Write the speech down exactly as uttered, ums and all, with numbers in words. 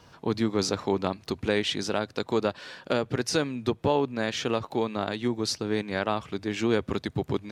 od jugozahoda toplejši zrak, tako da predvsem dopoldne še lahko na jugu Slovenije rahlo dežuje proti popoldnevu.